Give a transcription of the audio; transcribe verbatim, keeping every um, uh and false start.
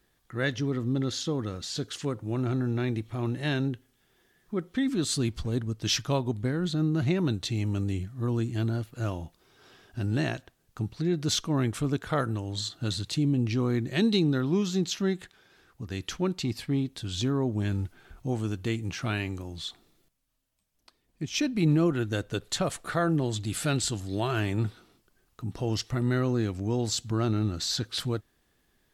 graduate of Minnesota, six foot, one hundred ninety pound end, who had previously played with the Chicago Bears and the Hammond team in the early N F L. Annette completed the scoring for the Cardinals as the team enjoyed ending their losing streak with a twenty-three to zero win over the Dayton Triangles. It should be noted that the tough Cardinals defensive line, composed primarily of Willis Brennan, a six foot,